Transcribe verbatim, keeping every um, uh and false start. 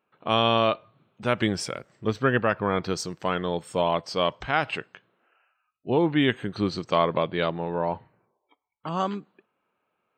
Uh, that being said, let's bring it back around to some final thoughts. Uh, Patrick, what would be your conclusive thought about the album overall? Um,